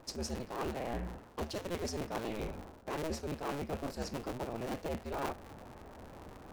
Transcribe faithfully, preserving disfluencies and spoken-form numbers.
इसमें से निकाल रहे हैं, अच्छे तरीके से निकालेंगे। पहले इसको निकालने का प्रोसेस मुकम्मल होने देते हैं, फिर आप